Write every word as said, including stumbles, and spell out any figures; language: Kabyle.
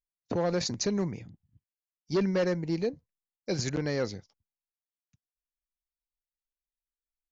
Tuɣal-asen d tannumi, yal mi ara mlilen ad zlun ayaziḍ.